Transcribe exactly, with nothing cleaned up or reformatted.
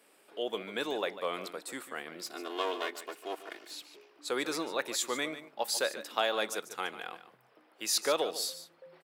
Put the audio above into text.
all the middle leg bones by two frames and the lower legs by four frames. So he doesn't look like he's swimming, offset entire legs at a time now. He scuttles.